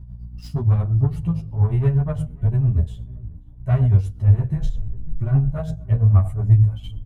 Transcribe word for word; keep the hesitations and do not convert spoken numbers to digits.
subarbustos o hierbas perennes, tallos teretes, plantas hermafroditas.